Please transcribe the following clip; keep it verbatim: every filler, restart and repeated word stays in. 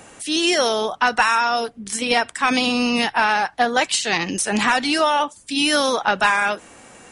feel about the upcoming uh, elections, and how do you all feel about